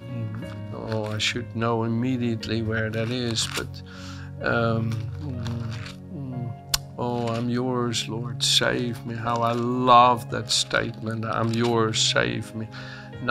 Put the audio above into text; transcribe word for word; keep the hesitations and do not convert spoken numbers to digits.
Oh, I should know immediately where that is, but um, oh, I'm yours, Lord, save me. How I love that statement. I'm yours, save me.